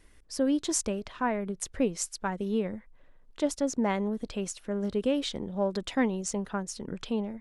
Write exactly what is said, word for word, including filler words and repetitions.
So each estate hired its priests by the year, just as men with a taste for litigation hold attorneys in constant retainer.